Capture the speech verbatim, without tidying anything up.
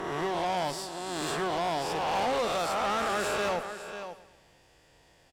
all, all of us find ourselves